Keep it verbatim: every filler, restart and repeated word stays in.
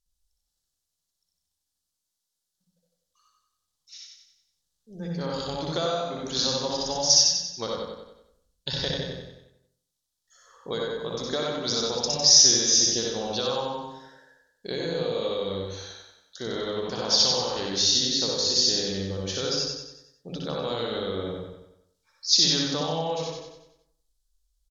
D'accord. En tout cas, le plus important, c'est... Ouais. Ouais. En tout cas, le plus important, c'est c'est qu'elles vont bien et euh, que l'opération a réussi. Ça aussi, c'est une bonne chose. En tout cas, moi, je- si j'ai le temps,